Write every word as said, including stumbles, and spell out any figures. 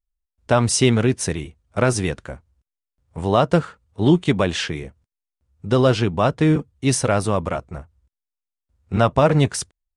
Там семь рыцарей, разведка. В латах, луки большие. Доложи Батыю и сразу обратно. Напарник с